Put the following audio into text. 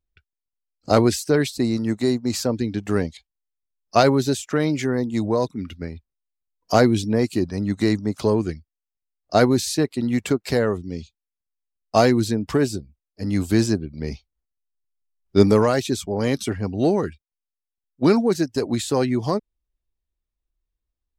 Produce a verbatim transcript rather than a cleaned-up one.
I was thirsty, and you gave me something to drink. I was a stranger, and you welcomed me. I was naked, and you gave me clothing. I was sick, and you took care of me. I was in prison, and you visited me. Then the righteous will answer him, Lord, when was it that we saw you hungry